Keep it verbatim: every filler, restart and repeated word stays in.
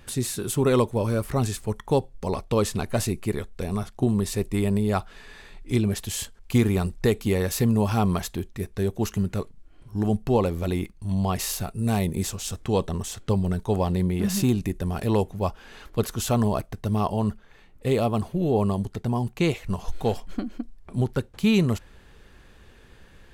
Siis suuri elokuvaohjaaja Francis Ford Coppola toisena käsikirjoittajana, Kummisetien ja ilmestyskirjan tekijä, ja se minua hämmästytti, että jo kuusikymmentäluvun puolen välimaissa näin isossa tuotannossa tuommoinen kova nimi, ja mm-hmm. silti tämä elokuva, voitaisiko sanoa, että tämä on ei aivan huono, mutta tämä on kehnohko, mutta kiinnostaa.